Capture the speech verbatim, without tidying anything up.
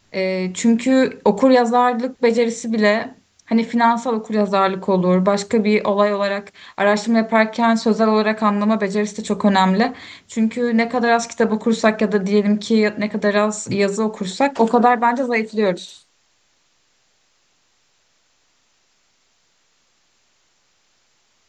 Eee, çünkü okuryazarlık becerisi bile hani finansal okuryazarlık olur, başka bir olay olarak araştırma yaparken sözel olarak anlama becerisi de çok önemli. Çünkü ne kadar az kitap okursak ya da diyelim ki ne kadar az yazı okursak o kadar bence zayıflıyoruz.